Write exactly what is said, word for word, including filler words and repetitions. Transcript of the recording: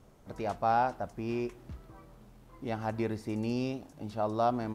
seperti apa, tapi yang hadir di sini insya Allah memang